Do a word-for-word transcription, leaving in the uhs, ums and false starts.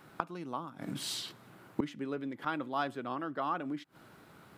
godly lives. We should be living the kind of lives that honor God, and we should